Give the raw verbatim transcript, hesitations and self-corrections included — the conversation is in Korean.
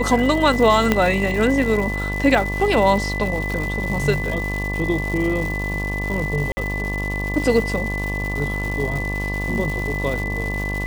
감독만 좋아하는 거 아니냐 이런 식으로 되게 악평이 많았었던 것 같아요. 저도 봤을 때. 아, 저도 그런 평을 본 것 같아요. 그쵸 그쵸. 그래서 저도 한 한 번 더 볼까 지금